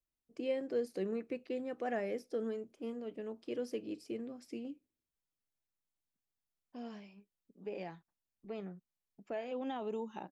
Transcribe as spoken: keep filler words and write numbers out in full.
entiendo, estoy muy pequeña para esto, no entiendo, yo no quiero seguir siendo así. Ay, vea. Bueno, fue una bruja